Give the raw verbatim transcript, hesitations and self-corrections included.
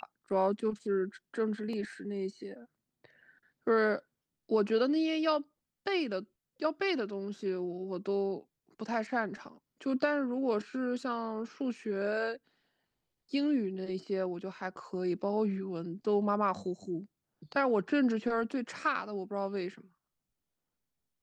主要就是政治历史那些，就是我觉得那些要背的要背的东西我我都不太擅长，就但是如果是像数学、英语那些我就还可以，包括语文都马马虎虎。但是我政治圈最差的，我不知道为什么。